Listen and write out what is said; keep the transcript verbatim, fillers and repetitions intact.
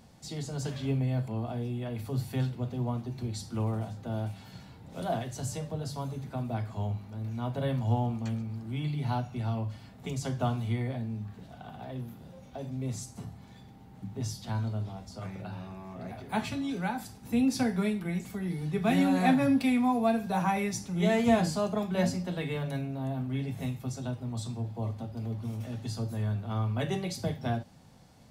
Years na sa G M A ako, I, I fulfilled what I wanted to explore at uh, wala, it's as simple as wanting to come back home. And now that I'm home, I'm really happy how things are done here, and I've, I've missed this channel a lot. So, uh, yeah. Actually, Raph, things are going great for you. Di ba yeah. yung M M K mo, one of the highest ratings? Yeah, yeah. Sobrang blessing talaga yun, and I'm really thankful sa lahat ng mga sumuporta at nanood ng episode na yun. Um, I didn't expect that.